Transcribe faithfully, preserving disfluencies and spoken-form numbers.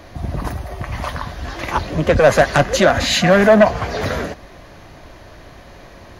あ、見てください。あっちは白色の